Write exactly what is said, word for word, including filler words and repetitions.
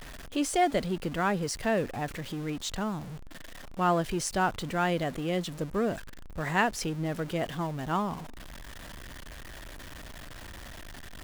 He said that he could dry his coat after he reached home, while if he stopped to dry it at the edge of the brook, perhaps he'd never get home at all.